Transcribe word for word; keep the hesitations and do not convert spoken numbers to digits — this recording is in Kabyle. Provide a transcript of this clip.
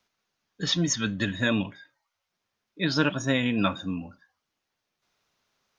Asmi tbeddel tamurt i ẓriɣ tayri-nneɣ temmut.